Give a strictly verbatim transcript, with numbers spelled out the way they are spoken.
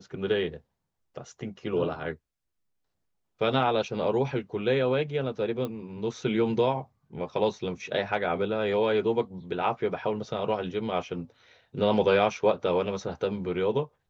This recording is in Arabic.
اسكندريه بتاع ستين كيلو ولا اه. حاجه. فانا علشان اروح الكليه واجي انا تقريبا نص اليوم ضاع، ما خلاص لا مفيش اي حاجه اعملها، هو يا دوبك بالعافيه بحاول مثلا اروح الجيم عشان ان انا ما اضيعش وقت او انا مثلا اهتم بالرياضه.